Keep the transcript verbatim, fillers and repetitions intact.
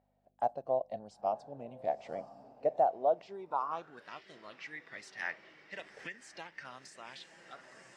Ethical and responsible manufacturing. Get that luxury vibe without the luxury price tag. Hit up quince.com slash upgrade.